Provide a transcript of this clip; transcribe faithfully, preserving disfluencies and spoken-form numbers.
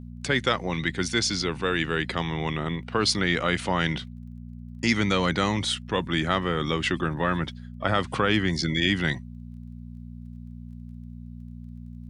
take that one, because this is a very, very common one. And personally, I find, even though I don't probably have a low sugar environment, I have cravings in the evening.